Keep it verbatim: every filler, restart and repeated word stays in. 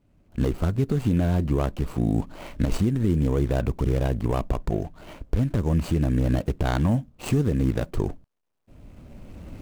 na ibangĩtwo ciĩna rangi wa kĩbuu na ciĩ thĩinĩ wa ithandũkũ rĩa rangi wa purple. Pentagon ciĩna mĩena ĩtano, ciothe nĩ ithatũ.